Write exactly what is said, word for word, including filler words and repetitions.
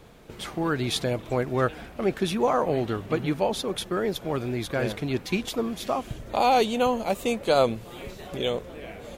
maturity standpoint where, I mean, because you are older, but you've also experienced more than these guys. Yeah. Can you teach them stuff? Uh, you know, I think, um, you know,